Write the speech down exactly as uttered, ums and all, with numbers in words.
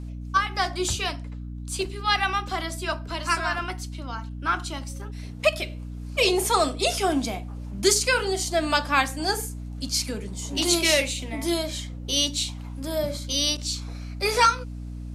Arda düşün. Tipi var ama parası yok. Parası tamam. var ama tipi var. Ne yapacaksın? Peki bir insanın ilk önce dış görünüşüne mi bakarsınız? İç görünüşüne. İç görünüşüne. Dış. İç. Dış. İç. İnsan